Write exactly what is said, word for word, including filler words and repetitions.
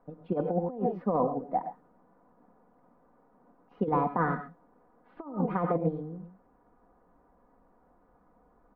绝不会错误的。起来吧，奉他的名。